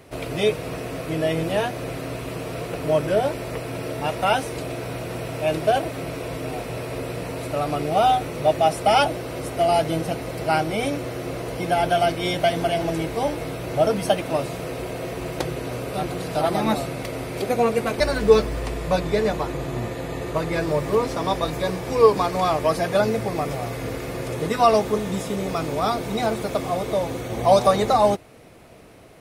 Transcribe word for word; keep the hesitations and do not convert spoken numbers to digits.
Jadi pindahinnya mode atas, enter. Setelah manual, Bapak start. Setelah genset running, tidak ada lagi timer yang menghitung, baru bisa di close. Secara manual. Mas, kita kalau kita kan ada dua bagian ya Pak, bagian modul sama bagian full manual. Kalau saya bilang ini full manual. Jadi walaupun di sini manual, ini harus tetap auto. Autonya itu auto.